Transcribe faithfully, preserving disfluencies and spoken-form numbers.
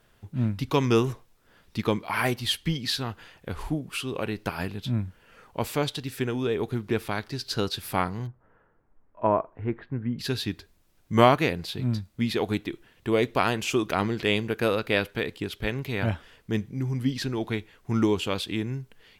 Mm. De går med. De går, ej, de spiser af huset, og det er dejligt. Mm. Og først da de finder ud af, okay, vi bliver faktisk taget til fange, og heksen viser sit mørke ansigt, mm. viser, okay, det, det var ikke bare en sød gammel dame, der gad at give os pandekager, ja. Men nu hun viser nu, okay, hun låser os inde